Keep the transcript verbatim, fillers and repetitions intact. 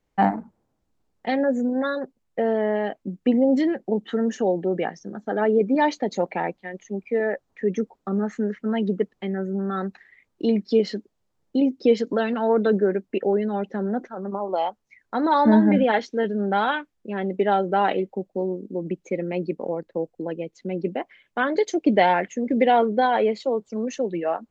En azından e, bilincin oturmuş olduğu bir yaşta. Mesela yedi yaş da çok erken. Çünkü çocuk ana sınıfına gidip en azından ilk yaşıt ilk yaşıtlarını orada görüp bir oyun ortamını tanımalı. Ama Hı on on bir hı. yaşlarında yani biraz daha ilkokulu bitirme gibi, ortaokula geçme gibi bence çok ideal. Çünkü biraz daha yaşı oturmuş oluyor.